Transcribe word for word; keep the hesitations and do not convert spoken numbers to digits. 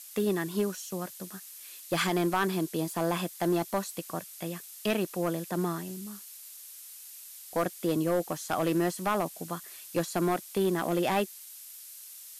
Tiinan hiussuortuma ja hänen vanhempiensa lähettämiä postikortteja eri puolilta maailmaa. Korttien joukossa oli myös valokuva, jossa Morttiina oli äiti